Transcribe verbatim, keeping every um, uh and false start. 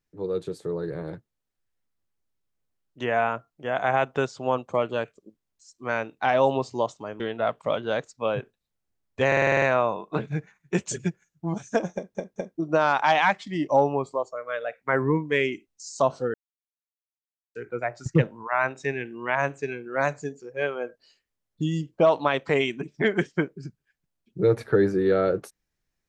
Well, that's just for like, eh. Yeah, yeah, I had this one project, man, I almost lost my mind during that project, but damn, it's nah, I actually almost lost my mind. Like my roommate suffered because I just kept ranting and ranting and ranting to him, and he felt my pain. That's crazy. Yeah, it's